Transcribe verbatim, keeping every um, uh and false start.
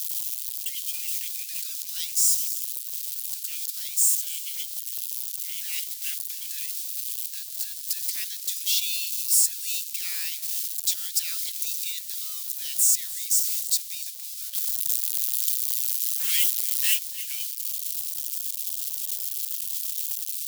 Good place, good place. The good place. The good yeah. place. Mm-hmm. Mm-hmm. That, the, the, the, the, the kind of douchey, silly guy turns out at the end of that series to be the Buddha. Right. And, you know.